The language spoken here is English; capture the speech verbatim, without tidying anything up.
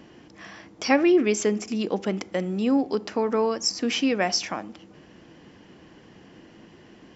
Terry recently opened a new Ootoro Sushi Restaurant